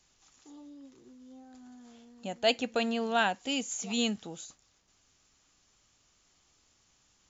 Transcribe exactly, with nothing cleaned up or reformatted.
Я так и поняла, ты свинтус.